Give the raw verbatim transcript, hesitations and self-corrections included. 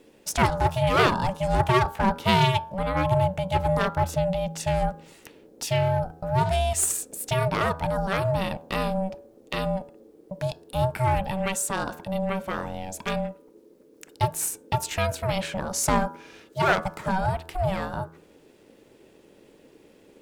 start looking it out. Like, you look out for, okay, when am I going to be given the opportunity to to really s- stand up in alignment and and be anchored in myself and in my values. And it's it's transformational. So yeah, the code, Camille,